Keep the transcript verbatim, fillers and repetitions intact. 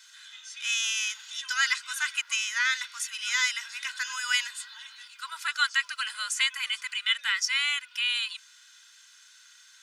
eh, y todas las cosas que te dan, las posibilidades, las becas están muy buenas. ¿Y cómo fue el contacto con los docentes en este primer taller? ¿Qué